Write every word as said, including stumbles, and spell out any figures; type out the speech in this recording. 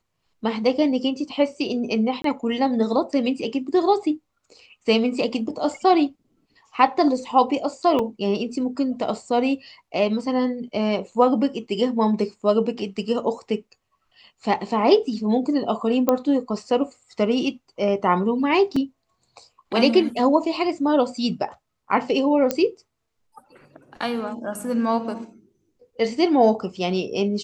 محتاجة انك انت تحسي ان ان احنا كلنا بنغلط زي ما انت اكيد بتغلطي، زي ما انت اكيد بتأثري. حتى الاصحاب بيأثروا، يعني انت ممكن تأثري آه مثلا آه في واجبك اتجاه مامتك، في واجبك اتجاه اختك. ف- فعادي، فممكن الاخرين برضو يقصروا في طريقة آه تعاملهم معاكي. ولكن مهم. هو في حاجة اسمها رصيد بقى. عارفة ايه هو الرصيد؟ ايوه، رصيد المواقف. رصيد المواقف، يعني ان